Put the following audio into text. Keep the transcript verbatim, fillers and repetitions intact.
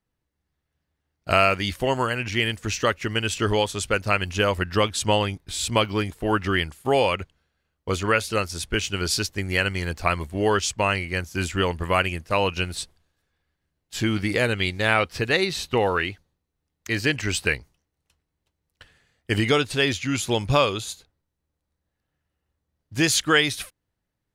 Uh, the former Energy and Infrastructure Minister, who also spent time in jail for drug smuggling, smuggling, forgery, and fraud, was arrested on suspicion of assisting the enemy in a time of war, spying against Israel, and providing intelligence to the enemy. Now, today's story is interesting. If you go to today's Jerusalem Post, disgraced